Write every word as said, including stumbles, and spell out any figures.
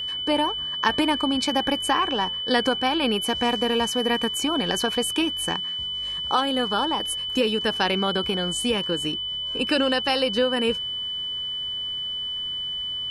Però appena cominci ad apprezzarla, la tua pelle inizia a perdere la sua idratazione, la sua freschezza. Oil of Olaz ti aiuta a fare in modo che non sia così. E con una pelle giovane e